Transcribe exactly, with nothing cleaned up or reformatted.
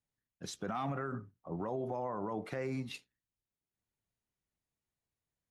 a speedometer, a roll bar, a roll cage.